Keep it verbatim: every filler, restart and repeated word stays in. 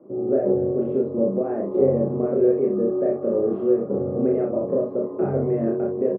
Пущу слова через марлю и детектор лжи. У меня вопросов армия, ответ